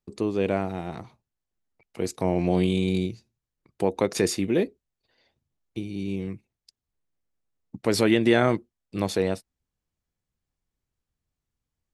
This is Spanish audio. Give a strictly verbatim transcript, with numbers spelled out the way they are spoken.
Bluetooth era pues como muy poco accesible y pues hoy en día, no sé,